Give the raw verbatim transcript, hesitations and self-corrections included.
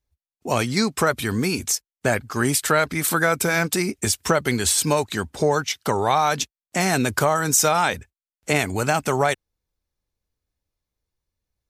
While you prep your meats, that grease trap you forgot to empty is prepping to smoke your porch, garage, and the car inside. And without the right